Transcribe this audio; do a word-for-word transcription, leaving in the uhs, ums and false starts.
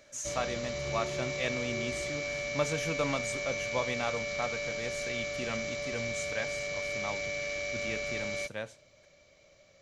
necessariamente relaxante, é no início, mas ajuda-me a, des a desbobinar um bocado a cabeça e tira-me e tira-me o stress, ao final do, do dia tira-me o stress.